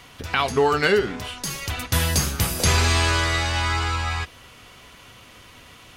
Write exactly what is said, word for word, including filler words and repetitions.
Outdoor news.